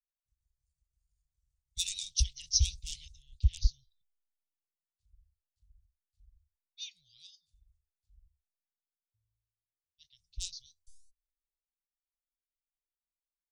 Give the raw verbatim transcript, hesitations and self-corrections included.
Better go check that safe back at the castle. Meanwhile, back at the castle.